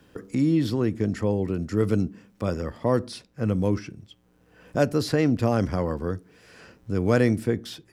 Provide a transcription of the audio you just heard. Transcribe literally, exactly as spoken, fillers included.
are easily controlled and driven by their hearts and emotions. At the same time, however, the wedding fix